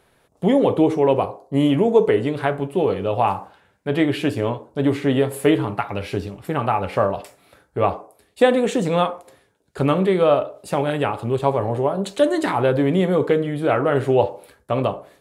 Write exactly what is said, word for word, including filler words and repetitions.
不用我多说了吧？你如果北京还不作为的话，那这个事情那就是一件非常大的事情了，非常大的事儿了，对吧？现在这个事情呢，可能这个像我刚才讲，很多小粉红说真的假的，对不对？你也没有根据就在这乱说等等。